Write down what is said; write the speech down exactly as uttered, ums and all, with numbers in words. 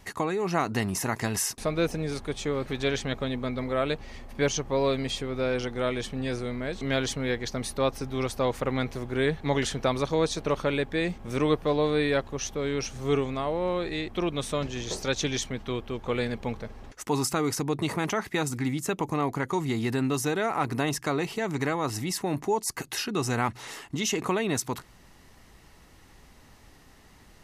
kolejorza Denis Rakels. Sandecy nie zaskoczyło, wiedzieliśmy jak oni będą grali. W pierwszej połowie mi się wydaje, że graliśmy niezły mecz. Mieliśmy jakieś tam sytuacje, dużo stało fermentów gry. Mogliśmy tam zachować się trochę lepiej. W drugiej połowie jakoś to już wyrównało i trudno sądzić, straciliśmy tu, tu kolejne punkty. W pozostałych sobotnich meczach Piast Gliwice pokonał Krakowię jeden do zera, a gdańska Lechia wygrała z Wisłą Płock trzy do zera. Dzisiaj kolejne spotkanie.